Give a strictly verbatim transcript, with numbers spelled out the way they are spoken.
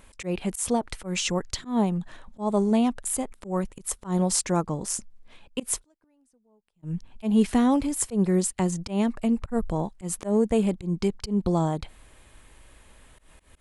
Drake had slept for a short time while the lamp set forth its final struggles. Its flickerings awoke him, and he found his fingers as damp and purple as though they had been dipped in blood.